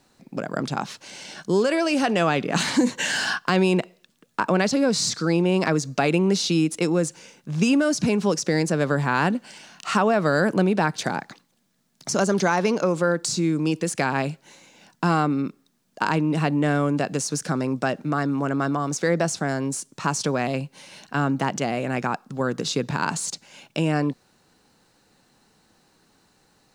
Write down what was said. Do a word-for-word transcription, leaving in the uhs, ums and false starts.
whatever, I'm tough. Literally had no idea. I mean, when I tell you I was screaming, I was biting the sheets. It was the most painful experience I've ever had. However, let me backtrack. So as I'm driving over to meet this guy, um, I had known that this was coming, but my one of my mom's very best friends passed away um, that day, and I got word that she had passed. And